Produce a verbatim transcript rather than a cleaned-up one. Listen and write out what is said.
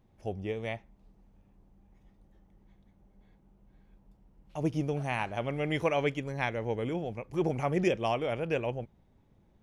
ผมเยอะไหมเอาไปกินตรงหาดครับมันมันมีคนเอาไปกินตรงหาดแบบผมไม่รู้ผมคือผมทำให้เดือดร้อนหรือเปล่าถ้าเดือดร้อนผม